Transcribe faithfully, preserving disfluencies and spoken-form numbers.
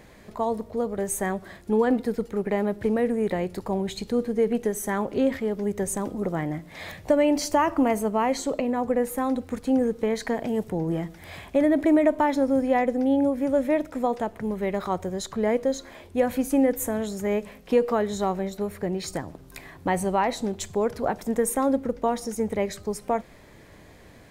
Protocolo de colaboração no âmbito do programa Primeiro Direito com o Instituto de Habitação e Reabilitação Urbana. Também em destaque, mais abaixo, a inauguração do Portinho de Pesca em Apulia. Ainda na primeira página do Diário do Minho, Vila Verde que volta a promover a Rota das Colheitas e a Oficina de São José que acolhe jovens do Afeganistão. Mais abaixo, no desporto, a apresentação de propostas entregues pelo Sport.